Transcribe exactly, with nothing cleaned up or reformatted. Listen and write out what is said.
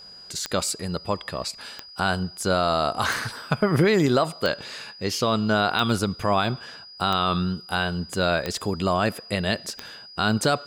discuss in the podcast, and uh, I really loved it. It's on uh, Amazon Prime, um, and uh, it's called Live in It. And uh,